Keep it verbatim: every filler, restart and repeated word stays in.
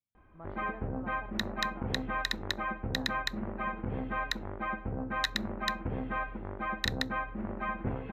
Masia de la Carme.